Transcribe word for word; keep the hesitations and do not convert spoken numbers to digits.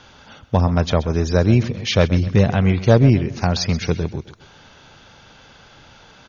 محمد جواد ظریف شبیه به امیرکبیر ترسیم شده بود.